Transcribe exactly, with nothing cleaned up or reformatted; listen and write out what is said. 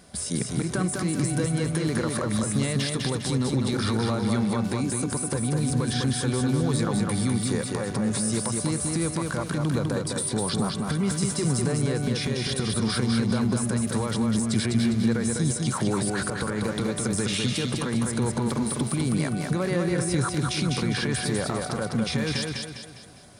Британское издание «Телеграф» объясняет, что плотина удерживала объем воды, сопоставимый с большим соленым озером Бьюти, поэтому все последствия пока предугадать сложно. Вместе с тем издание отмечает, что разрушение дамбы станет важным достижением для российских войск, которые готовятся к защите от украинского контрнаступления. Говоря о версиях причин происшествия, авторы отмечают, что